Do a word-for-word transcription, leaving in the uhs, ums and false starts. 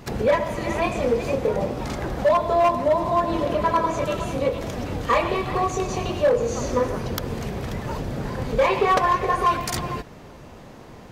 予約する選手についても後頭両方に向けたまま射撃する背面後進射撃を実施します。左手をご覧ください。